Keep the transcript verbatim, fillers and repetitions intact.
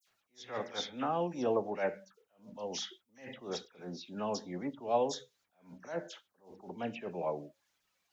És artesanal i elaborat amb els mètodes tradicionals i habituals emprats per al formatge blau.